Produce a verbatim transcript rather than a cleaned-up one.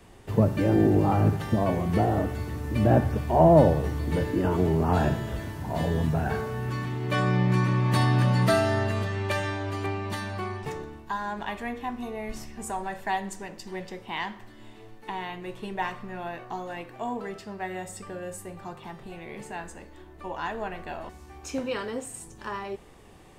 what young life's all about. That's all that young life's all about. Um, I joined Campaigners because all my friends went to winter camp, and they came back and they were all like, oh, Rachel invited us to go to this thing called Campaigners. And I was like, oh, I want to go. To be honest, I